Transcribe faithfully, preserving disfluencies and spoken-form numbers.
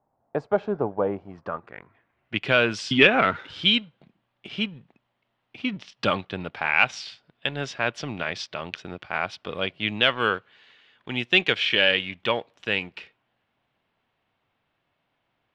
Especially the way he's dunking. Because yeah, he he he's dunked in the past and has had some nice dunks in the past, but like you never, when you think of Shai, you don't think